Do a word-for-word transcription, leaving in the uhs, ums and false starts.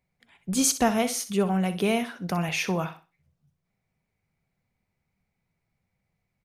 disparaissent durant la guerre dans la Shoah.